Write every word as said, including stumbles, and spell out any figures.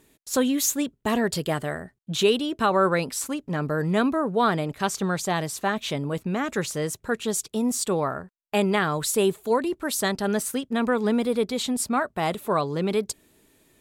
so you sleep better together. J D Power ranks Sleep Number number one in customer satisfaction with mattresses purchased in-store. And now save forty percent on the Sleep Number limited edition smart bed for a limited time.